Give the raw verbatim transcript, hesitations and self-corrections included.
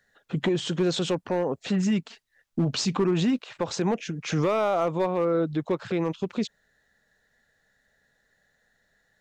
que ce que ça soit sur le plan physique ou psychologique, forcément, tu, tu vas avoir euh, de quoi créer une entreprise.